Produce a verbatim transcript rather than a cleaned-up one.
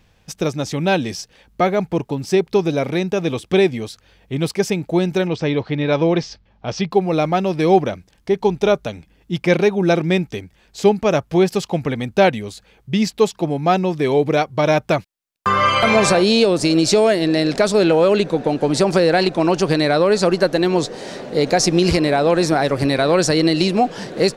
Las transnacionales pagan por concepto de la renta de los predios en los que se encuentran los aerogeneradores, así como la mano de obra que contratan y que regularmente son para puestos complementarios vistos como mano de obra barata. Estamos ahí, o se inició en el caso de lo eólico con Comisión Federal y con ocho generadores. Ahorita tenemos eh, casi mil generadores, aerogeneradores ahí en el Istmo. Esto